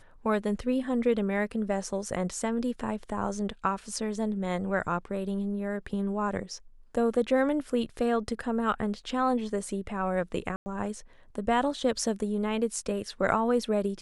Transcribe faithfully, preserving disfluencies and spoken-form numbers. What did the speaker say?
More than three hundred American vessels and seventy-five thousand officers and men were operating in European waters. Though the German fleet failed to come out and challenge the sea power of the Allies, the battleships of the United States were always ready to